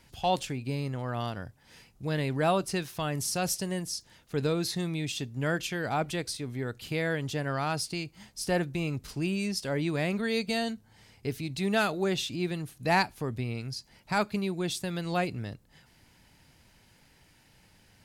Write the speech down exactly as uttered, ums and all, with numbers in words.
paltry gain or honor. When a relative finds sustenance for those whom you should nurture, objects of your care and generosity, instead of being pleased, are you angry again? If you do not wish even that for beings, how can you wish them enlightenment?